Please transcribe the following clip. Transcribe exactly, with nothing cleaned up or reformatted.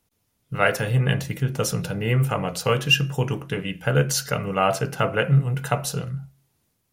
Weiterhin entwickelt das Unternehmen pharmazeutische Produkte wie Pellets, Granulate, Tabletten und Kapseln.